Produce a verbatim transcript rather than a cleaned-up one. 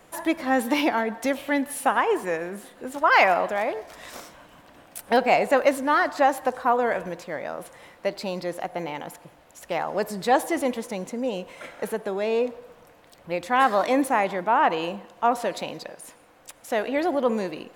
That's because they are different sizes. It's wild, right? Okay, so it's not just the color of materials that changes at the nanoscale. What's just as interesting to me is that the way they travel inside your body also changes. So here's a little movie